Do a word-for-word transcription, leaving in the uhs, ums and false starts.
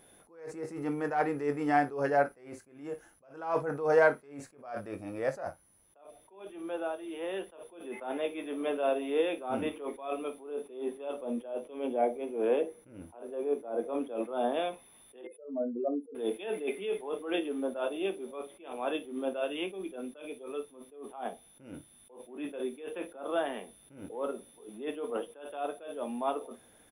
आपको ऐसी ऐसी जिम्मेदारी दे दी जाए दो हज़ार तेईस के लिए, बदलाव फिर दो हज़ार तेईस के बाद देखेंगे, ऐसा? सबको जिम्मेदारी है, सबको जिताने की जिम्मेदारी है। गांधी चौपाल में पूरे तेईस हजार पंचायतों में जाके जो है हर जगह कार्यक्रम चल रहे हैं, मंडलम से लेके। देखिए बहुत बड़ी जिम्मेदारी है, विपक्ष की हमारी जिम्मेदारी है, क्योंकि जनता के ज्वलंत मुद्दे उठाएं और पूरी तरीके से कर रहे हैं। और ये जो भ्रष्टाचार का जो हमारा